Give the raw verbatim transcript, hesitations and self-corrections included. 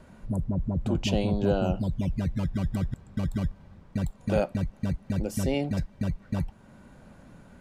to change uh, the, the scene.